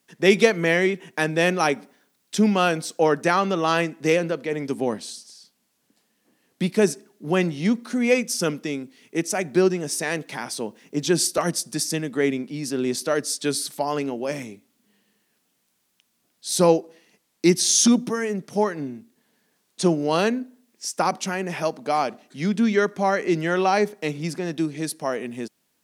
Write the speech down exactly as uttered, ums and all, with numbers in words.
They get married and then like two months or down the line, they end up getting divorced. Because when you create something, it's like building a sandcastle. It just starts disintegrating easily. It starts just falling away. So it's super important to, one, stop trying to help God. You do your part in your life, and He's going to do His part in His life.